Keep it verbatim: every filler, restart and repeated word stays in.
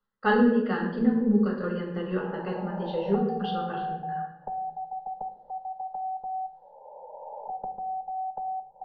Cal indicar en quina convocatòria anterior d'aquest mateix ajut es va presentar.